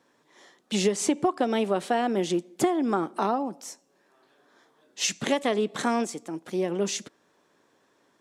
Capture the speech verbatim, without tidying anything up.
Puis je ne sais pas comment il va faire, mais j'ai tellement hâte. Je suis prête à les prendre, ces temps de prière-là. Je suis